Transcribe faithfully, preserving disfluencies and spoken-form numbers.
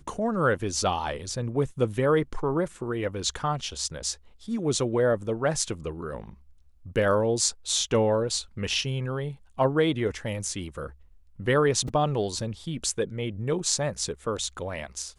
corner of his eyes and with the very periphery of his consciousness, he was aware of the rest of the room. Barrels, stores, machinery, a radio transceiver, various bundles and heaps that made no sense at first glance.